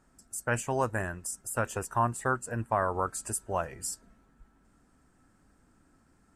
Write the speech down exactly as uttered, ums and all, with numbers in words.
Special events such as concerts and fireworks displays.